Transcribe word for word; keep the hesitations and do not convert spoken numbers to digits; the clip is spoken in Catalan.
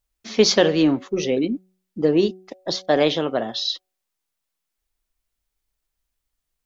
Fer servir un fusell, David es fereix el braç.